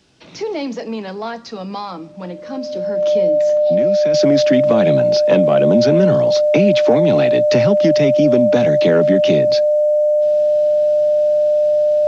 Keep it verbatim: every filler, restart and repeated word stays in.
Two names that mean a lot to a mom when it comes to her kids. New Sesame Street vitamins and vitamins and minerals, age formulated to help you take even better care of your kids.